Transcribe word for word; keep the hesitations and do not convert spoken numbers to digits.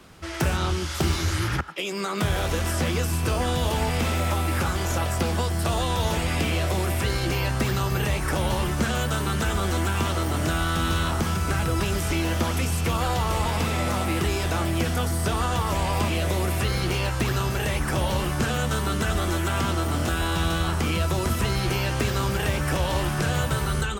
Framtid innan ödet säger stopp. Har vi chans att stå på topp? Är vår frihet inom räckhåll? Na, na, na, na, na, na, na, na, na. När de inser vart vi ska har vi redan gett oss av. Är vår frihet inom räckhåll? Na, na, na, na, na, na, na, na, na. Är vår frihet inom räckhåll? Na, na, na, na,